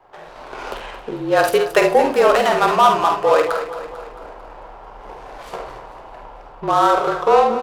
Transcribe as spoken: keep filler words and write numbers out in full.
Ja sitten kumpi on enemmän mamman poika? Marko.